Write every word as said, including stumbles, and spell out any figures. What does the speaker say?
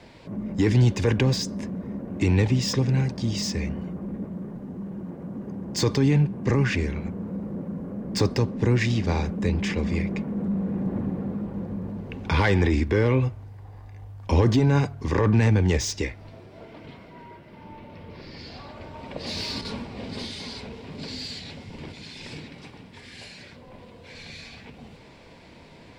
Je v ní tvrdost i nevýslovná tíseň. Co to jen prožil? Co to prožívá ten člověk? Heinrich Böll, Hodina v rodném městě.